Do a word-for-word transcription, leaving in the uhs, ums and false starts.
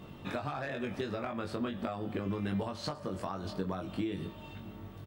कहा है, अगरचे ज़रा मैं समझता हूँ कि उन्होंने बहुत सख्त अल्फाज इस्तेमाल किए हैं।